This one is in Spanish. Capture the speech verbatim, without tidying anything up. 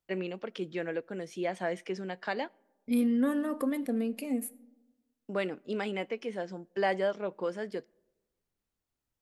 termino porque yo no lo conocía. ¿Sabes qué es una cala? Y no, no, coméntame qué es. Bueno, imagínate que esas son playas rocosas. Yo